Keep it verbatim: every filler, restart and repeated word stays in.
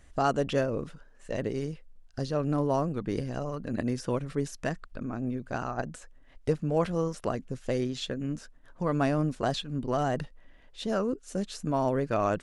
"Father Jove," said he, "I shall no longer be held in any sort of respect among you gods, if mortals like the Phaeacians, who are my own flesh and blood, show such small regard